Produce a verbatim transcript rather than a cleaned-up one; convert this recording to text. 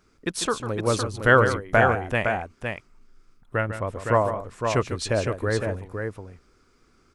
It certainly it was certainly a very, very bad, bad, thing. bad thing. Grandfather, Grandfather Frog, Frog shook his head, shook gravely. His head gravely.